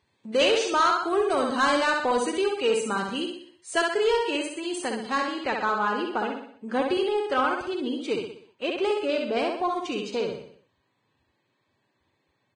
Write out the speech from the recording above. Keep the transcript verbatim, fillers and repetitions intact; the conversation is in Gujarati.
દેશમાં કુલ નોંધાયેલા પોઝિટિવ કેસમાંથી સક્રિય કેસની સંખ્યાની ટકાવારી પણ ઘટીને ત્રણથી નીચે એટલે કે બે પહોંચી છે.